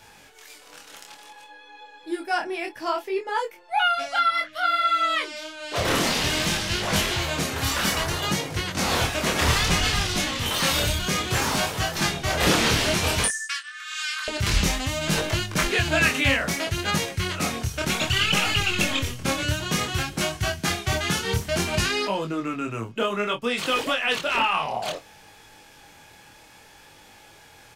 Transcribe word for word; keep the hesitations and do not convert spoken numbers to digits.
You got me a coffee mug? Robot Punch! Get back here! Oh, no, no, no, no. No, no, no, please don't play. Ow!